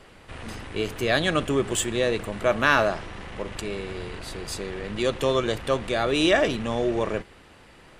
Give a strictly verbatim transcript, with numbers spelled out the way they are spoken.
Este año no tuve posibilidad de comprar nada, porque se, se vendió todo el stock que había y no hubo